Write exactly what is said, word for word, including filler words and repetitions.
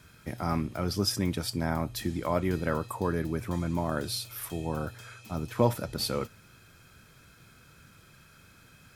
Um, I was listening just now to the audio that I recorded with Roman Mars for uh, the twelfth episode.